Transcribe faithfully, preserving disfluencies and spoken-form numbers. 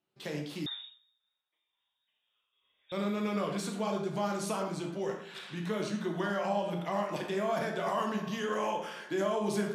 can't keep. No, no, no, no, no. This is why the divine assignment is important. Because you could wear all the, like they all had the army gear on. They all was in